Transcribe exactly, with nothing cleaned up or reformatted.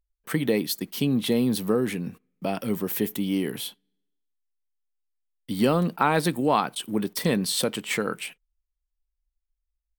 predates the King James Version by over fifty years. Young Isaac Watts would attend such a church.